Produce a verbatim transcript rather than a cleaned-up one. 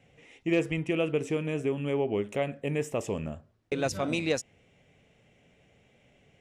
y desmintió las versiones de un nuevo volcán en esta zona. Las familias